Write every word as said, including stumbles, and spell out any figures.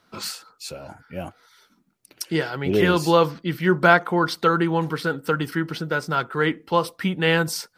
So, yeah. Yeah, I mean, it Caleb is. Love, if your backcourt's thirty-one percent, thirty-three percent, that's not great. Plus Pete Nance,